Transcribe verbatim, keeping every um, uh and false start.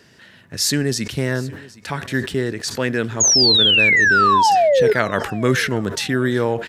As soon as you can, talk to your kid, explain to them how cool of an event it is, check out our promotional material,